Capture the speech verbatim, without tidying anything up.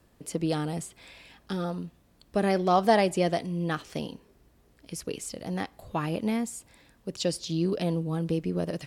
to be honest. Um, but I love that idea that nothing is wasted, and that quietness with just you and one baby, whether they're